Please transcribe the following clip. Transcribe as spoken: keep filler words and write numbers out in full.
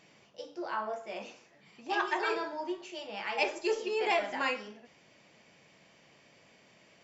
eh two hours eh yeah, and it's I on mean, a moving train eh I don't think it's that productive